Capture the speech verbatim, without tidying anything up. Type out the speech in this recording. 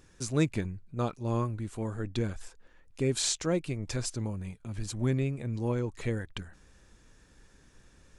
Missus Lincoln, not long before her death, gave striking testimony of his winning and loyal character.